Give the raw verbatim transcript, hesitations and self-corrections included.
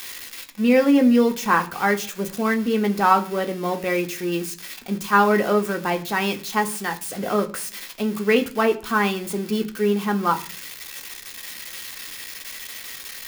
Merely a mule track arched with hornbeam and dogwood and mulberry trees, and towered over by giant chestnuts and oaks and great white pines and deep green hemlock.